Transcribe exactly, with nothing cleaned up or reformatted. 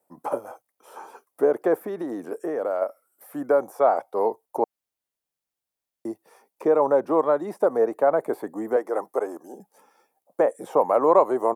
Perché Philly era fidanzato con che era una giornalista americana che seguiva i Gran Premi. Beh, insomma, loro avevano